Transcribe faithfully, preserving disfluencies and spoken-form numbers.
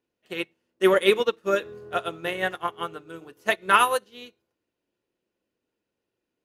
They were able to put a, a man on, on the moon. With technology